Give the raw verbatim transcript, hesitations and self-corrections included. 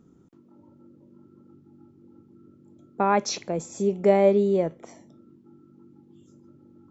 пачка сигарет